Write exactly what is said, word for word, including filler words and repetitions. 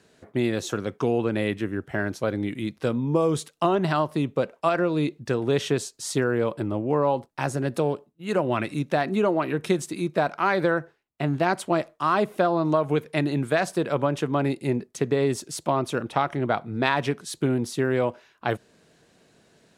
Me, the sort of the golden age of your parents letting you eat the most unhealthy but utterly delicious cereal in the world. As an adult, you don't want to eat that, and you don't want your kids to eat that either. And that's why I fell in love with and invested a bunch of money in today's sponsor. I'm talking about Magic Spoon cereal. I've